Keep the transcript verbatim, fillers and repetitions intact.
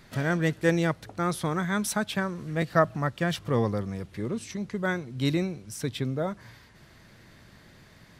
Hem renklerini yaptıktan sonra hem saç hem make-up, makyaj provalarını yapıyoruz. Çünkü ben gelin saçında